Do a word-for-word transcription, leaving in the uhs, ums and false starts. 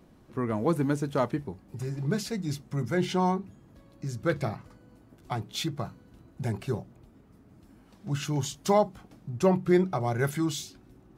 program. What's the message to our people? The message is prevention is better and cheaper than cure. We should stop dumping our refuse